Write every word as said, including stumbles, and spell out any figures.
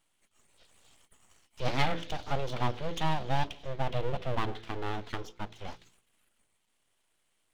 Die Hälfte unserer Güter wird über den Mittellandkanal transportiert.